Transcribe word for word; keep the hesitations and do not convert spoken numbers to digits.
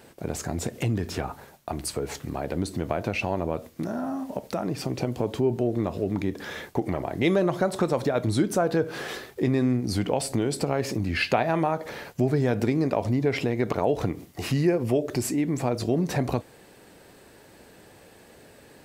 weil das Ganze endet ja am zwölften Mai. Da müssten wir weiterschauen, aber na, ob da nicht so ein Temperaturbogen nach oben geht, gucken wir mal. Gehen wir noch ganz kurz auf die Alpen-Südseite in den Südosten Österreichs, in die Steiermark, wo wir ja dringend auch Niederschläge brauchen. Hier wogt es ebenfalls rum. Temperatur